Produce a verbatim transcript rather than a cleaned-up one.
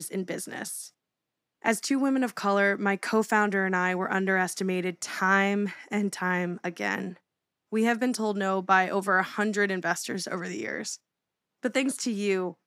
in business. As two women of color, my co-founder and I were underestimated time and time again. We have been told no by over one hundred investors over the years. But thanks to you,